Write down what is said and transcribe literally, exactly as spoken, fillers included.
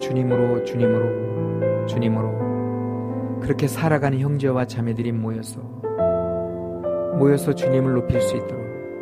주님으로 주님으로 주님으로 그렇게 살아가는 형제와 자매들이 모여서 모여서 주님을 높일 수 있도록